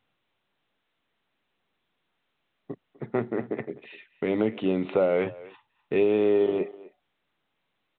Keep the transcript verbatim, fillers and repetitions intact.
Bueno, quién sabe. Eh,